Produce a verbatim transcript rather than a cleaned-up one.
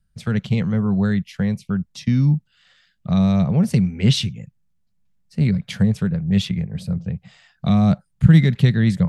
I can't remember where he transferred to. Uh, I want to say Michigan. Say he like transferred to Michigan or something. Uh, pretty good kicker. He's gone.